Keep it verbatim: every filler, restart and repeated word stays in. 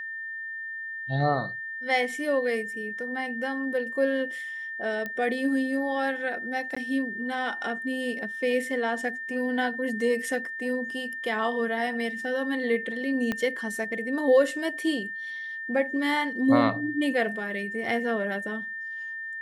हाँ। वैसी हो गई थी। तो मैं एकदम बिल्कुल अ, पड़ी हुई हूँ, और मैं कहीं ना अपनी फेस हिला सकती हूँ, ना कुछ देख सकती हूँ कि क्या हो रहा है मेरे साथ। और मैं लिटरली नीचे खसक रही थी, मैं होश में थी बट मैं मूव हाँ। नहीं कर पा रही थी, ऐसा हो रहा था।